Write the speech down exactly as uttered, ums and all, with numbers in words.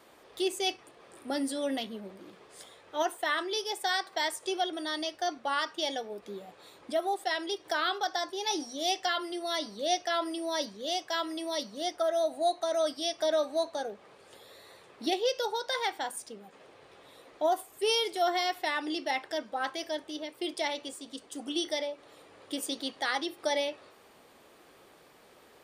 किसे मंजूर नहीं होगी। और फैमिली के साथ फेस्टिवल मनाने का बात ही अलग होती है। जब वो फैमिली काम बताती है ना, ये काम नहीं हुआ, ये काम नहीं हुआ, ये काम नहीं हुआ, ये करो, वो करो, ये करो, वो करो, यही तो होता है फेस्टिवल। और फिर जो है फैमिली बैठकर बातें करती है, फिर चाहे किसी की चुगली करे, किसी की तारीफ़ करे,